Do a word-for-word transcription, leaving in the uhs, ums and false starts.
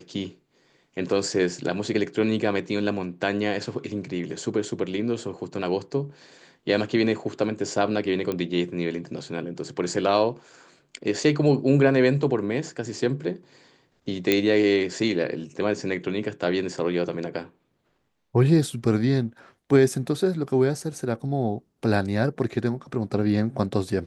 esquí. Entonces, la música electrónica metido en la montaña, eso es increíble, súper, súper lindo, eso justo en agosto. Y además que viene justamente Sabna, que viene con D Js de nivel internacional. Entonces, por ese lado, eh, sí hay como un gran evento por mes, casi siempre. Y te diría que sí, la- el tema de escena electrónica está bien desarrollado también acá. Oye, súper bien. Pues entonces lo que voy a hacer será como planear, porque tengo que preguntar bien cuántos días